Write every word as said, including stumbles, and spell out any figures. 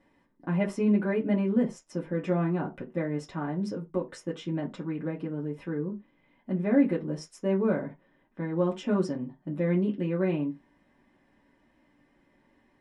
I have seen a great many lists of her drawing up, at various times, of books that she meant to read regularly through, and very good lists they were, very well chosen, and very neatly arranged.